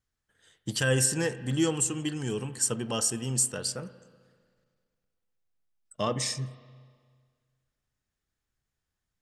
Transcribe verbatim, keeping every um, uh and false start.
Hikayesini biliyor musun bilmiyorum. Kısa bir bahsedeyim istersen. Abi şu